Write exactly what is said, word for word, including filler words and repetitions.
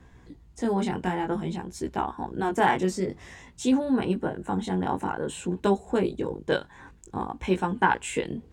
这个我想大家都很想知道哈。那再来就是几乎每一本芳香疗法的书都会有的呃配方大全，